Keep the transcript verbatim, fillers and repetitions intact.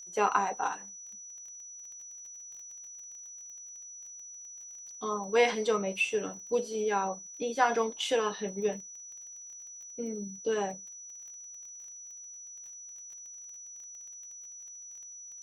比较爱吧。嗯，我也很久没去了，估计要印象中去了很远。嗯，对。